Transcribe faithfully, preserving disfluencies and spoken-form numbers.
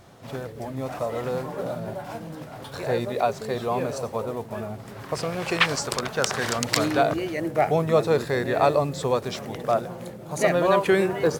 که بنیاد قراره خیری از خیریه هم استفاده بکنن. خواستم ببینم که این استفاده که از خیریه ها میکنن یعنی بنیادهای خیریه الان صحبتش بود. بله خواستم ببینم که این